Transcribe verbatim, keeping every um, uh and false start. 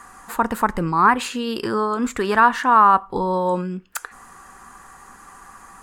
foarte, foarte mari și, nu știu, era așa...